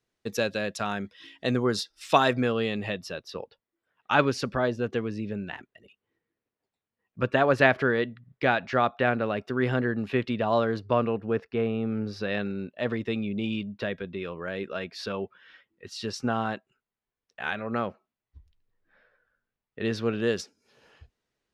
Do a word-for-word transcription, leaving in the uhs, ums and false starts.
It's at that time, and there was five million headsets sold. I was surprised that there was even that many. But that was after it got dropped down to like three hundred fifty dollars bundled with games and everything you need type of deal, right? Like, so it's just not, I don't know. It is what it is.